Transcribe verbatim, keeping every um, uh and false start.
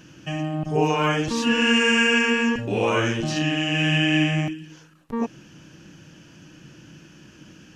欢喜欢喜。